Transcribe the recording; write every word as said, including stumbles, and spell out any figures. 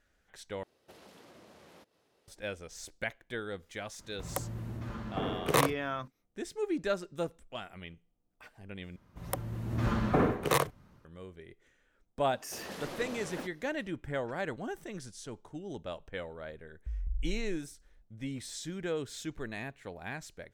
story as a specter of justice. Um, yeah. This movie does the. Well, I mean, I don't even. Movie, but the thing is, if you're gonna do Pale Rider, one of the things that's so cool about Pale Rider is the pseudo supernatural aspect.